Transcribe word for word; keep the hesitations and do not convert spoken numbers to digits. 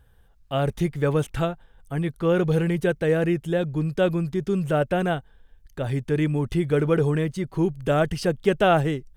आर्थिक व्यवस्था आणि कर भरणीच्या तयारीतल्या गुंतागुंतीतून जाताना काहीतरी मोठी गडबड होण्याची खूप दाट शक्यता आहे.